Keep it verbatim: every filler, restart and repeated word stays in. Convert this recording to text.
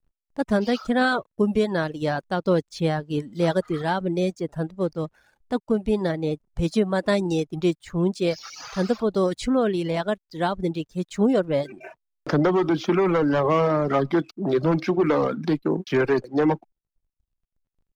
다 단다 키라 군비나리아 따도 지역이 레가디라브네 제 단도보도 딱 군비나네 배주마다니 딘데 중제 단도보도 출로리 레가디라브든지 개 중요해 단도보도 출로라 레가 라켓 니돈 주고라 레교 제레 냐마